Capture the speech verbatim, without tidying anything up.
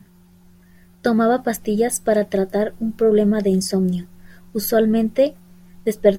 Tomaba pastillas para tratar un problema de insomnio, usualmente despertaba a las nueve de la mañana.